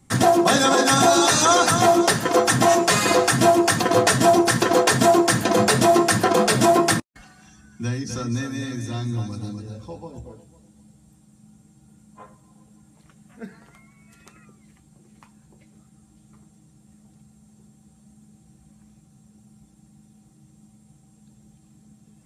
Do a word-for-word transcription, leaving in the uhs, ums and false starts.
Daí só nem nem zanga madame.